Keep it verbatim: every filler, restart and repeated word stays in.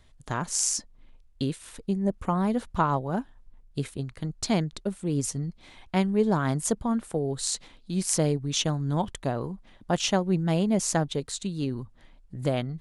Thus, if in the pride of power, if in contempt of reason, and reliance upon force, you say we shall not go, but shall remain as subjects to you, then